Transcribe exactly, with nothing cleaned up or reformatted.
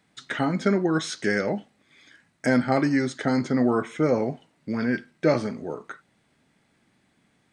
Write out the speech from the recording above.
content-aware scale and how to use content-aware fill when it doesn't work.